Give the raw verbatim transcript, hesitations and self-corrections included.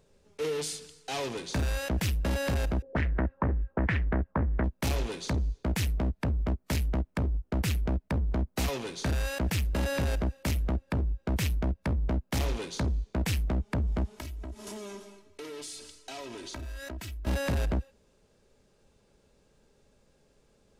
is Elvis. Elvis. Elvis. Elvis. Is Elvis.